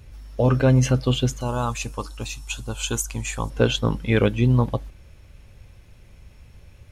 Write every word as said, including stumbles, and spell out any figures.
Organizatorzy starają się podkreślić przede wszystkim świąteczną i rodzinną atmosferę.